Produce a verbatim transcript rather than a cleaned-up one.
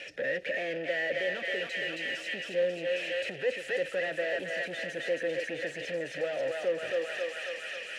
And uh, they're not going to be speaking only to this, they've got other institutions that they're going to be visiting as well. So, so, so